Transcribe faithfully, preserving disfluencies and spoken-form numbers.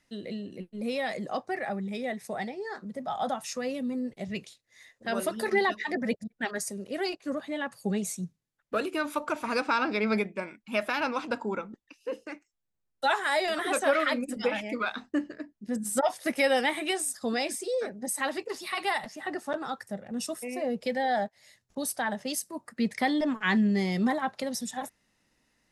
ال- ال- اللي هي الابر او اللي هي الفوقانيه بتبقى اضعف شويه من الرجل. فبفكر والله نلعب حاجه برجلنا مثلا. ايه رايك نروح نلعب خماسي؟ بقول لك انا بفكر في حاجه فعلا غريبه جدا، هي فعلا واحده كوره. صح، ايوه انا واحده حاسه كوره حجز ونموت بقى ضحك يعني. بقى. بالظبط كده، نحجز خماسي. بس على فكره في حاجه في حاجه فن اكتر. انا شفت ايه؟ كده بوست على فيسبوك بيتكلم عن ملعب كده، بس مش عارفه